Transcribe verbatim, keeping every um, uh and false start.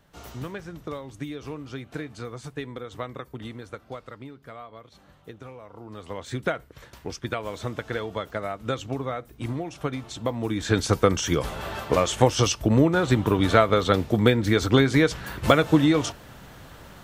Només entre els dies onze i tretze de setembre es van recollir més de quatre mil cadàvers entre les runes de la ciutat. L'Hospital de la Santa Creu va quedar desbordat i molts ferits van morir sense atenció. Les fosses comunes, improvisades en convents i esglésies, van acollir els